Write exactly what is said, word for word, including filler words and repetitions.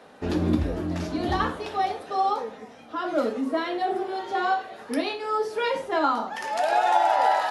यो last सिक्वेन्सको हाम्रो designer हुनुहुन्छ रेणु श्रेष्ठ।